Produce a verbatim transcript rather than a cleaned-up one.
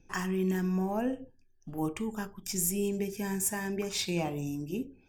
Arena Mall bw'otuuka ku kizimbe kya Nsambya Sharing